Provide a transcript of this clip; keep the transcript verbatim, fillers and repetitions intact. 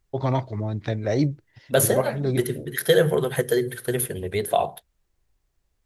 وكنقم، ما انت اللعيب بس بيروح هي ل... بت- بتختلف برضه، الحته دي بتختلف في اللي بيدفع اكتر.